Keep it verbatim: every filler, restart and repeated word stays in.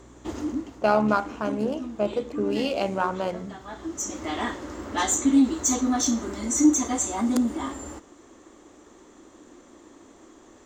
Dal Makhani, Ratatouille, and Ramen. 마스크를 미착용하신 분은 승차가 제한됩니다.